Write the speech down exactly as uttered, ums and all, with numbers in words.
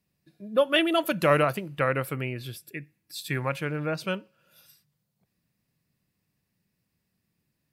not maybe not for Dota. I think Dota for me is just it's too much of an investment.